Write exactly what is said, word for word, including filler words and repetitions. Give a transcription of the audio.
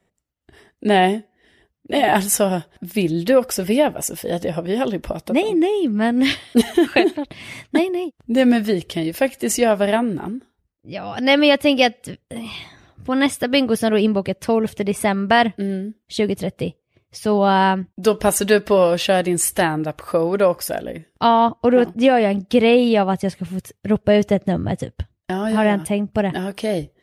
Nej. Nej, alltså, vill du också veva, Sofia? Det har vi aldrig pratat nej, om. Nej, nej, men självklart. Nej, nej. Nej, men vi kan ju faktiskt göra varannan. Ja, nej, men jag tänker att på nästa bingo som då är inbokat tolfte december mm. tjugo trettio. Så, då passar du på att köra din stand-up show då också, eller? Ja, och då ja. gör jag en grej av att jag ska få ropa ut ett nummer, typ. Ja, ja. Har jag tänkt på det? Ja, okej. Okay.